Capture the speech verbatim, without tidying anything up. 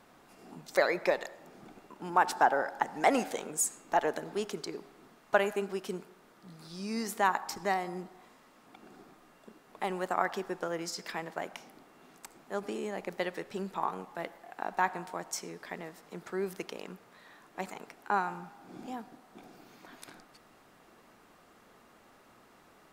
very good, much better at many things, better than we can do. But I think we can use that to then, and with our capabilities to kind of like, it'll be like a bit of a ping pong, but uh, back and forth to kind of improve the game, I think. Um, yeah.